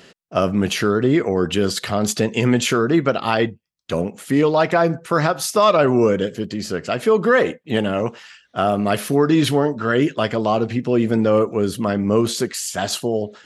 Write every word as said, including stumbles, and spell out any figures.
of maturity or just constant immaturity, but I don't feel like I perhaps thought I would at fifty-six. I feel great. You know, um, my forties weren't great like a lot of people, even though it was my most successful